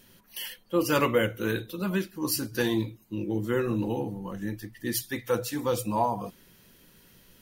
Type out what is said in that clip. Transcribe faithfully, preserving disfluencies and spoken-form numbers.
Então, Zé Roberto, toda vez que você tem um governo novo, a gente cria expectativas novas.